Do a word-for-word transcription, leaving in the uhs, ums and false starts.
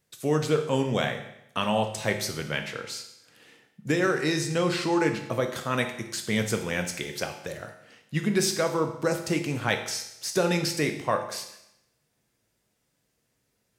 forge their own way on all types of adventures. There is no shortage of iconic, expansive landscapes out there. You can discover breathtaking hikes, stunning state parks,